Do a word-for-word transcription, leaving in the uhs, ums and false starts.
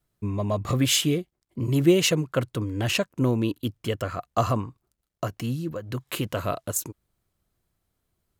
मम भविष्ये निवेशं कर्तुं न शक्नोमि इत्यतः अहम् अतीव दुःखितः अस्मि।